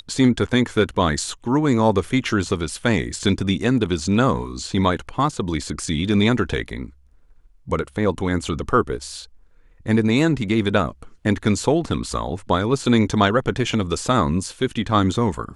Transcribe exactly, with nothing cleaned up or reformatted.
seemed to think that by screwing all the features of his face into the end of his nose he might possibly succeed in the undertaking. But it failed to answer the purpose, and in the end he gave it up and consoled himself by listening to my repetition of the sounds fifty times over.